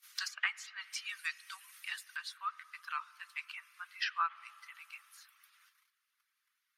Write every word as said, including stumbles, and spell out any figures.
Das einzelne Tier wird dumm erst als Volk betrachtet, erkennt man die Schwarmintelligenz.